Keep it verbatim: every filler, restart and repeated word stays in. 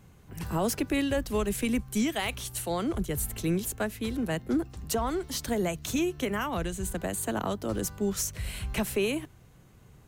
Ausgebildet wurde Philipp direkt von, und jetzt klingelt es bei vielen Wetten, John Strelecki. Genau, das ist der Bestsellerautor des Buchs Kaffee